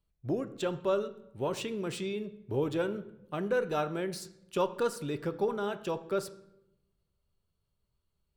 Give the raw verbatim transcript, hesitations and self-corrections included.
boot ચંપલ, washing machine, ભોજન, અંડરગારમેન્ટ્સ ચોક્કસ લેખકોના ચોક્કસ